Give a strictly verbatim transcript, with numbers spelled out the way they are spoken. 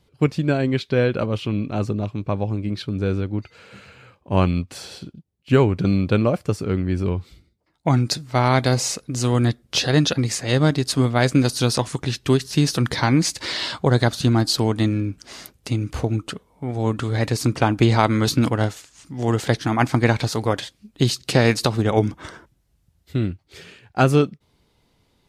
Routine eingestellt, aber schon, also nach ein paar Wochen ging es schon sehr, sehr gut. Und jo, dann, dann läuft das irgendwie so. Und war das so eine Challenge an dich selber, dir zu beweisen, dass du das auch wirklich durchziehst und kannst? Oder gab es jemals so den, den Punkt, wo du hättest einen Plan B haben müssen oder wo du vielleicht schon am Anfang gedacht hast, oh Gott, ich kehre jetzt doch wieder um? Hm. Also